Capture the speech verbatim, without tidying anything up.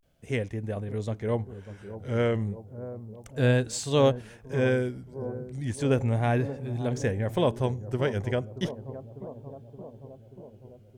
hele tiden det han driver og snakker om. Um, uh, så uh, viser jo denne her lanseringen i hvert fall, at han, det var en ting han ikke